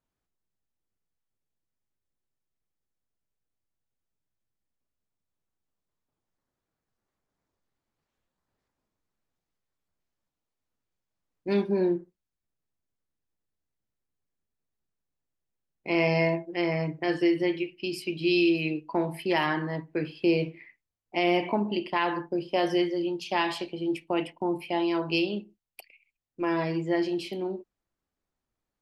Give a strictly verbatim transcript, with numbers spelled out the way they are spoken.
Uhum. É, é, às vezes é difícil de confiar, né? Porque é complicado, porque às vezes a gente acha que a gente pode confiar em alguém, mas a gente não